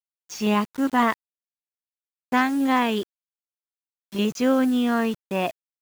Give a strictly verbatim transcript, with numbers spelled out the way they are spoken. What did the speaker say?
役場、さんがい、議場において、